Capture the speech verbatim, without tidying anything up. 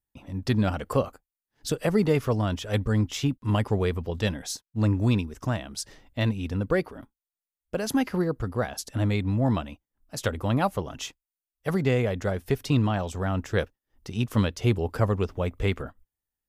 and didn't know how to cook. So every day for lunch, I'd bring cheap microwavable dinners, linguine with clams, and eat in the break room. But as my career progressed and I made more money, I started going out for lunch. Every day, I'd drive fifteen miles round trip to eat from a table covered with white paper.